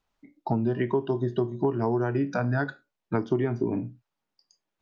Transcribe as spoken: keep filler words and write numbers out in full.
Konderriko tokiz tokiko laborari taldeak galtzorian zeuden.